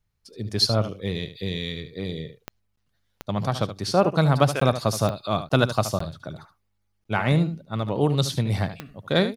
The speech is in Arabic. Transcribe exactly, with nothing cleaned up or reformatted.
انتصار إيه إيه إيه ثمانية عشر انتصار، وكان لها بس ثلاث خسائر آه ثلاث خسائر كان لها لعين أنا بقول نصف النهائي. أوكي